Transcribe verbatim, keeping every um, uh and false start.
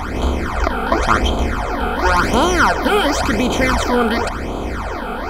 Ah, this could be transformed into...